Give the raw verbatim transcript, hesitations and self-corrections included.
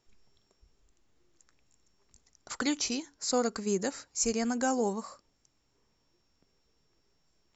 включи сорок видов сиреноголовых